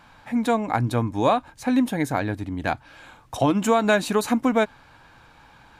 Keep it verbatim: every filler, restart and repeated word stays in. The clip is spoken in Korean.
행정안전부와 산림청에서 알려드립니다. 건조한 날씨로 산불 발